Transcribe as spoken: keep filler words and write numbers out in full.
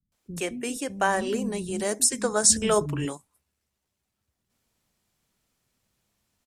και πήγε πάλι να γυρέψει το Βασιλόπουλο.